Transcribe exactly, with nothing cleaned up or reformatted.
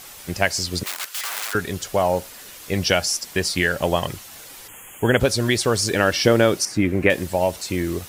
in Texas was one hundred twelve in just this year alone. We're going to put some resources in our show notes so you can get involved to